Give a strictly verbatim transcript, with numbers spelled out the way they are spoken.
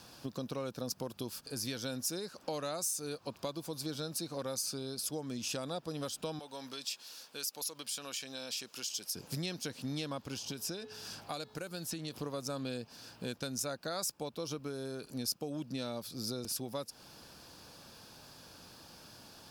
kontrolę transportów zwierzęcych oraz odpadów odzwierzęcych oraz słomy i siana, ponieważ to mogą być sposoby przenoszenia się pryszczycy. W Niemczech nie ma pryszczycy, ale prewencyjnie wprowadzamy ten zakaz po to, żeby z południa ze Słowacji